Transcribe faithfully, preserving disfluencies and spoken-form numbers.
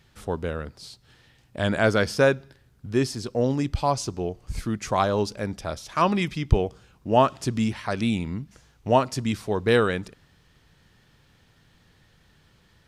forbearance. And as I said, this is only possible through trials and tests. How many people want to be halim, want to be forbearant,